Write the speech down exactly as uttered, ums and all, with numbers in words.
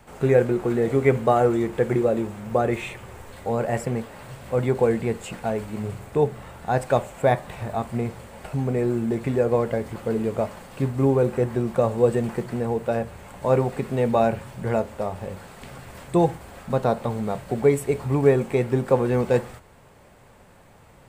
Clear बिल्कुल है, क्योंकि बाहर हुई है तगड़ी वाली बारिश और ऐसे में ऑडियो क्वालिटी अच्छी आएगी नहीं। तो आज का फैक्ट है, आपने थंबनेल देख लिया होगा और टाइटल पढ़ लिया होगा कि ब्लू व्हेल के दिल का वज़न कितने होता है और वो कितने बार धड़कता है। तो बताता हूँ मैं आपको गाइस, एक ब्लू व्हेल के दिल का वज़न होता है